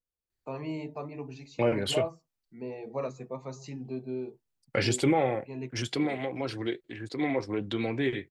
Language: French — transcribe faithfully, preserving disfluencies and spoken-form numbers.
T'as mis, t'as mis l'objectif Ouais, en bien sûr. place, mais voilà, c'est pas facile de, de, Bah, de, de justement, bien l'exécuter. justement, moi, moi, je voulais, justement, moi, je voulais te demander.